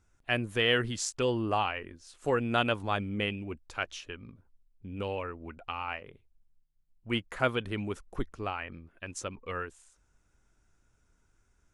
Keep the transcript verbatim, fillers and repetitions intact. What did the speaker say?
And there he still lies, for none of my men would touch him, nor would I. We covered him with quicklime and some earth.